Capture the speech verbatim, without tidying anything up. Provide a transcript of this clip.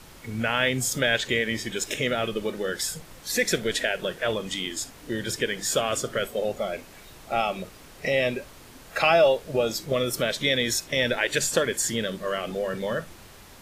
nine Smash Gandies who just came out of the woodworks, six of which had, like, L M Gs. We were just getting saw suppressed the whole time. Um, and Kyle was one of the Smash Gandies, and I just started seeing him around more and more.